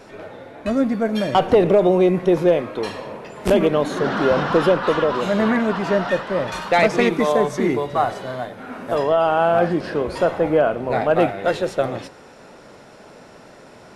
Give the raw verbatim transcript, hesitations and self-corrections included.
Ma non ti permetto. A te proprio non ti sento. Non è che non sentire, non ti sento proprio. Ma nemmeno ti sento a te. Dai, basta Pippo, che ti stai zitto. Basta, dai. Oh, va, Ciccio, state chiaro, ma te lascia stare.